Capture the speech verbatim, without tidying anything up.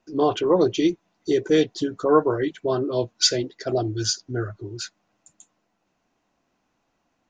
Martyrology, he appeared to corroborate one of Saint Columba's miracles.